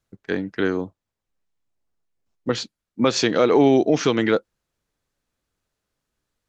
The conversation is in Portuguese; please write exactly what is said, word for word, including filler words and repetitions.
Ok, incrível. Mas, mas sim, olha, o, um filme engra...